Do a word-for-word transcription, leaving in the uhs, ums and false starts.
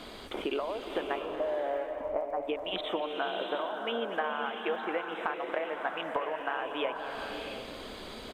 ψηλός, να, είναι, να γεμίσουν δρόμοι να, και όσοι δεν είχαν ομπρέλες να μην μπορούν να διαγγείλουν.